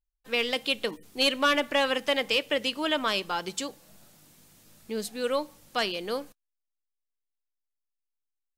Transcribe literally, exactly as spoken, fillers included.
വെള്ളക്കെട്ടും നിർമ്മാണ പ്രവർത്തനത്തെ പ്രതികൂലമായി ബാധിച്ചു. News bureau, Payyanur.